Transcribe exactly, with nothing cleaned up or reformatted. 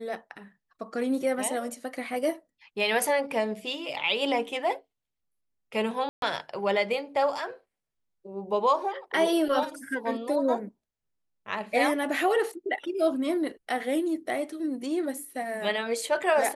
لا، فكريني كده مثلا لو انت فاكره حاجه. يعني مثلا كان في عيلة كده، كانوا هما ولدين توأم، وباباهم ايوه واختهم الصغنونة. افتكرتهم. عارفاهم؟ انا بحاول افتكر اي اغنيه من الاغاني بتاعتهم دي بس ما آه، انا مش فاكرة، بس لا.